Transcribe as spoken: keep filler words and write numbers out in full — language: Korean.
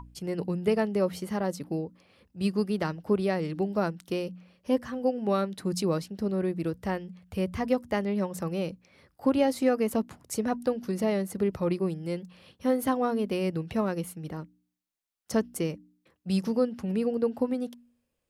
지는 온데간데 없이 사라지고 미국이 남코리아, 일본과 함께 핵 항공모함 조지 워싱턴호를 비롯한 대타격단을 형성해 코리아 수역에서 북침 합동 군사연습을 벌이고 있는 현 상황에 대해 논평하겠습니다. 첫째, 미국은 북미 공동 커뮤니케이션